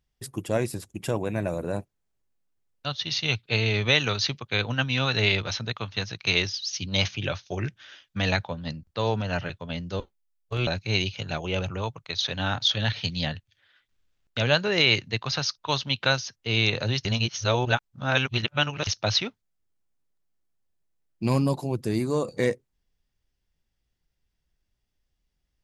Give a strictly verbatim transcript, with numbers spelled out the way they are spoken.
Escuchaba y se escucha buena, la verdad. No, sí, sí, eh, velo, sí, porque un amigo de bastante confianza que es cinéfilo a full me la comentó, me la recomendó, y la verdad que dije la voy a ver luego porque suena, suena genial. Y hablando de, de cosas cósmicas, eh, ¿has visto? Tienen que lo que llaman un espacio. No, no, como te digo, eh,